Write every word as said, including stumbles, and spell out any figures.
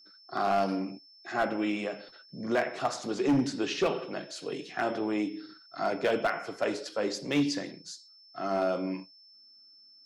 Um, how do we uh, let customers into the shop next week? How do we uh, go back for face-to-face meetings? Um,